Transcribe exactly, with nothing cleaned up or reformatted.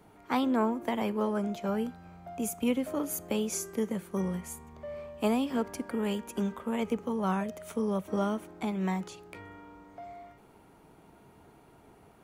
I know that I will enjoy this beautiful space to the fullest, and I hope to create incredible art full of love and magic.